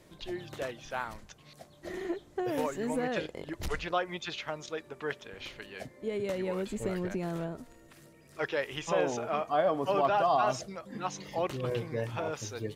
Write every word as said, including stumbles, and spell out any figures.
Tuesday sound. What, you want me to, you, would you like me to translate the British for you? Yeah, yeah, yeah. What's he saying? Okay. What's he on about? Okay, he says. Oh, uh, I almost oh, walked that, off. That's, not, that's an odd-looking person